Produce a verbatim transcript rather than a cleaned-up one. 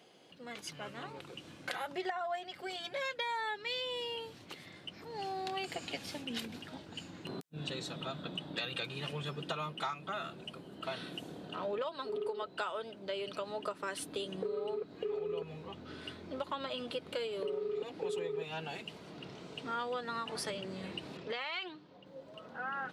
months pa na. Grabe laway ni Queen. Dami. Uy, kakit sa baby ko. Sa isa ka. Dali kagina kung sabot talagang kangka. Kan. Ang ulo, manggod ko magkaon. Dayon ka mo, ka-fasting mo. Ang ulo mo ka. Baka maingkit kayo. Ako, masuyag mo yung ana eh. Naawa lang ako sa inyo. Leng! Ah.